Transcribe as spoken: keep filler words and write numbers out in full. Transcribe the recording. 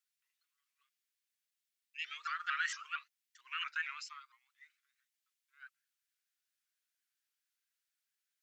لو اتعرض عليا شغلانه شغلانه تانية مثلا